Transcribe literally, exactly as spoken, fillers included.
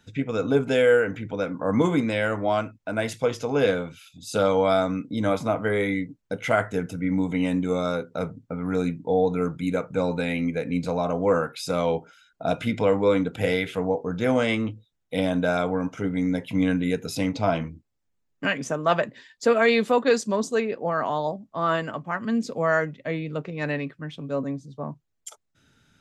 The people that live there and people that are moving there want a nice place to live. So, um, you know, it's not very attractive to be moving into a, a, a really older, beat up building that needs a lot of work. So uh, people are willing to pay for what we're doing, and uh, we're improving the community at the same time. Nice. I love it. So are you focused mostly or all on apartments, or are you looking at any commercial buildings as well?